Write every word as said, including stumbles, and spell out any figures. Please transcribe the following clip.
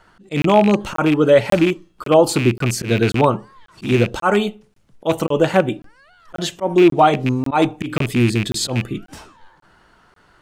A normal parry with a heavy could also be considered as one. Either parry or throw the heavy. That is probably why it might be confusing to some people.